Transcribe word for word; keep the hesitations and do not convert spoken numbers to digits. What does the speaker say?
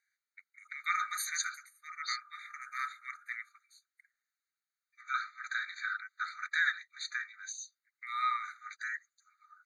مجرد بس لسه تتفرج على البحر ده حوار تاني خالص. ده حوار تاني فعلا، ده حوار تاني مش تاني بس. اه حوار تاني.